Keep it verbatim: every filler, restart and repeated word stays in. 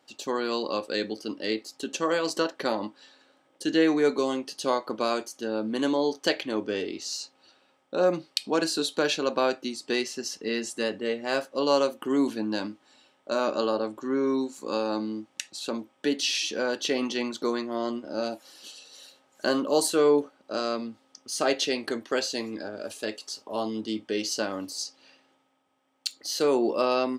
tutorial of Ableton eight tutorials dot com. Today we are going to talk about the minimal techno bass. Um, what is so special about these basses is that they have a lot of groove in them. Uh, a lot of groove, um, some pitch uh, changings going on, uh, and also um, sidechain compressing uh, effect on the bass sounds. So um,